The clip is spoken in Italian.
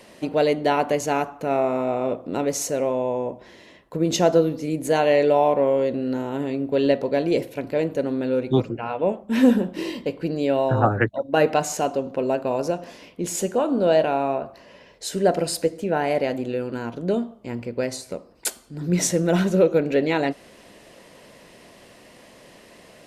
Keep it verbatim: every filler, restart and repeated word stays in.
di quale data esatta avessero cominciato ad utilizzare l'oro in, in quell'epoca lì e francamente non me lo Mhm. ricordavo e quindi ho, Ah, ecco. ho bypassato un po' la cosa. Il secondo era sulla prospettiva aerea di Leonardo e anche questo non mi è sembrato congeniale.